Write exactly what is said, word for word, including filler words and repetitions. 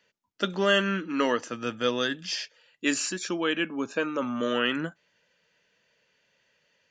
The glen north of the village is situated within the Moyne